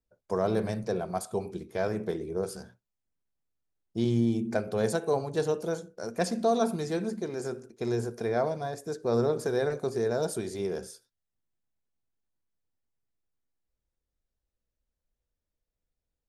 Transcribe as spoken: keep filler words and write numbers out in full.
probablemente la más complicada y peligrosa. Y tanto esa como muchas otras, casi todas las misiones que les, que les entregaban a este escuadrón se eran consideradas suicidas.